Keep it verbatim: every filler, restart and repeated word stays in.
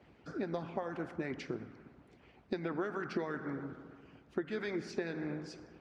in the heart of nature, in the River Jordan, forgiving sins